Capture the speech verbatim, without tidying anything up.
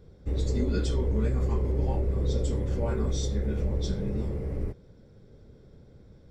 Stig ud af toget nu længere frem på perronen, og så toget foran os, det blev fortsat videre.